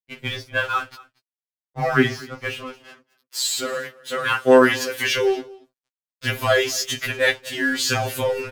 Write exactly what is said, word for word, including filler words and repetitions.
Is not Ori's official sorry, sorry, Ori's official device to connect to your cell phone.